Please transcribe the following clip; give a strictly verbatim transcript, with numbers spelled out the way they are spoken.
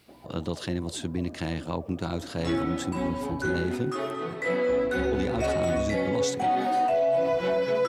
Datgene wat ze binnenkrijgen ook moeten uitgeven om simpelweg van te leven. Al die uitgaven zitten belasting.